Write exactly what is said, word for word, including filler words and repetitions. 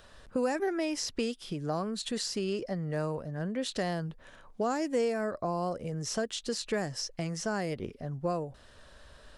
Whoever may speak, he longs to see and know and understand why they are all in such distress, anxiety, and woe.